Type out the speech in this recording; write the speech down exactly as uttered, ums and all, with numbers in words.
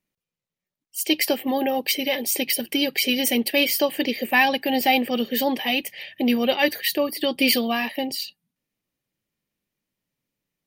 Stikstofmonoxide en stikstofdioxide zijn twee stoffen die gevaarlijk kunnen zijn voor de gezondheid en die worden uitgestoten door dieselwagens.